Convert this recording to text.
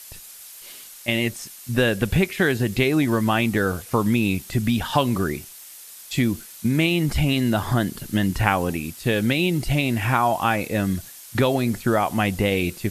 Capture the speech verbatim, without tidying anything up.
And it's the, the picture is a daily reminder for me to be hungry, to maintain the hunt mentality, to maintain how I am going throughout my day, to